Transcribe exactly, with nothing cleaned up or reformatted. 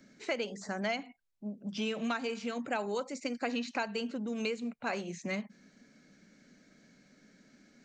diferença, né? De uma região para outra, sendo que a gente está dentro do mesmo país, né?